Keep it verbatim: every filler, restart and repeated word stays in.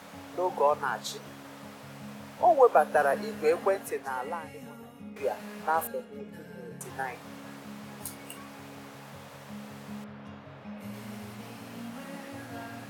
n'oge ọ na-achị. O webatara igwe ekwentị n'ala anyị bụ Naịjirịa n'afọ nineteen ninety-nine.